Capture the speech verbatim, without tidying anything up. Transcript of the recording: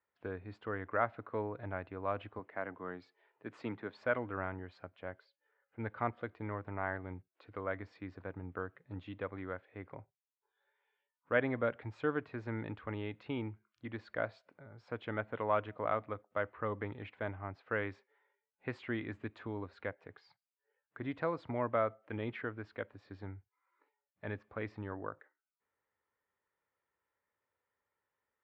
the historiographical and ideological categories that seem to have settled around your subjects, from the conflict in Northern Ireland to the legacies of Edmund Burke and G W F Hegel. Writing about conservatism in twenty eighteen, you discussed uh, such a methodological outlook by probing István Hans' phrase, "History is the tool of skeptics." Could you tell us more about the nature of this skepticism and its place in your work?